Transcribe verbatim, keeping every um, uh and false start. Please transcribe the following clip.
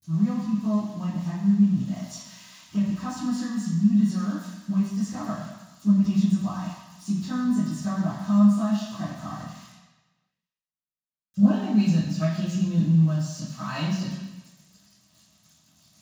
Real people whenever you need it. Get the customer service you deserve with Discover. Limitations apply. See terms at discover.com slash credit card. One of the reasons why Casey Newton was surprised at